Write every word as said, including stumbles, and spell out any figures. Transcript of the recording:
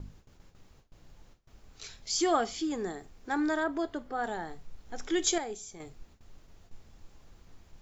Все, Афина, нам на работу пора. Отключайся.